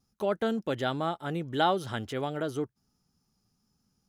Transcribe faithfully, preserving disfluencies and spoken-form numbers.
cotton पजामा आनी blouse हांचे वांगडा जोड